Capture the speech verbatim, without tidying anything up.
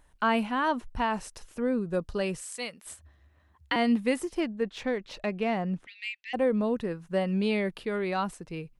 I have passed through the place since, and visited the church again from a better motive than mere curiosity.